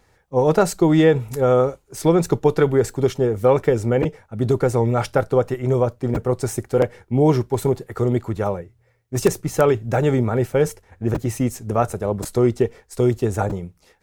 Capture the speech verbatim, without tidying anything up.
Otázkou je, Slovensko potrebuje skutočne veľké zmeny, aby dokázalo naštartovať tie inovatívne procesy, ktoré môžu posunúť ekonomiku ďalej. Vy ste spísali daňový manifest dvetisícdvadsať, alebo stojíte, stojíte za ním.